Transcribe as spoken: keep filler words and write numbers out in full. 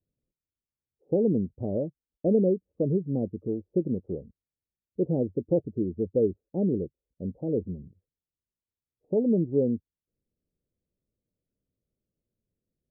Solomon's power emanates from his magical signet ring. It has the properties of both amulets and talismans. Solomon's ring